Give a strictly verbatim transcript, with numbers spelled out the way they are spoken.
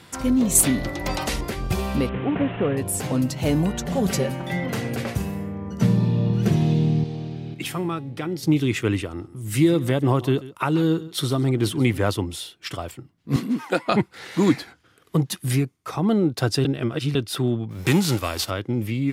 Genießen mit Uwe Schulz und Helmut Grote. Ich fange mal ganz niedrigschwellig an. Wir werden heute alle Zusammenhänge des Universums streifen. Gut. Und wir kommen tatsächlich in M I T zu Binsenweisheiten wie